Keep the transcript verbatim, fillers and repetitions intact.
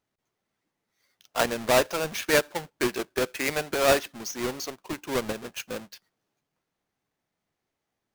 Einen weiteren Schwerpunkt bildet der Themenbereich Museums- und Kulturmanagement.